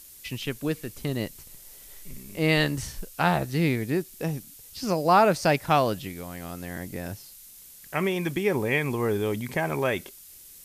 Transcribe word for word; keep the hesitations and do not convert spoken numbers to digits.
relationship with the tenant. And, ah, dude, it, it's just a lot of psychology going on there, I guess. I mean, to be a landlord, though, you kind of, like,